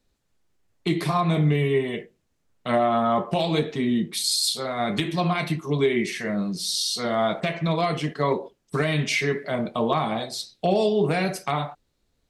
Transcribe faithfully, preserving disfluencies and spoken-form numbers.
economy, uh, politics, uh, diplomatic relations, uh, technological friendship and alliance, all that are